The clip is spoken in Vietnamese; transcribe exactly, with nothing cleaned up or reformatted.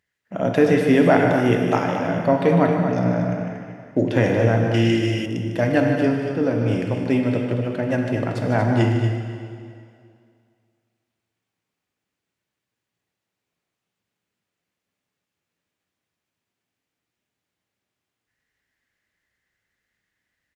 Ờ, thế thì phía bạn thì hiện tại đã có kế hoạch là cụ thể là làm gì cá nhân chưa? Tức là nghỉ công ty và tập trung cho cá nhân thì bạn sẽ làm cái gì?